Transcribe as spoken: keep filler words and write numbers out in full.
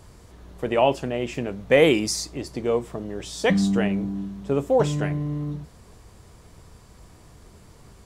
for the alternation of bass is to go from your sixth string to the fourth string.